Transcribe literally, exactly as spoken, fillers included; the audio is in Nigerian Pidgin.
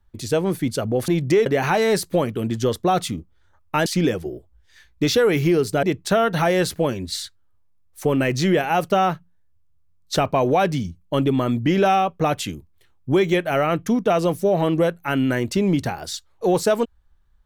twenty-seven feet above the day the highest point on the Jos Plateau and sea level. The Shere Hills are the third highest points for Nigeria after Chapawadi on the Mambila Plateau, where get around two thousand four hundred nineteen meters or seven